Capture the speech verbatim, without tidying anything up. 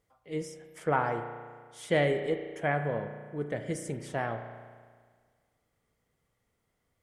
Its flight shaped its travel with a hissing sound.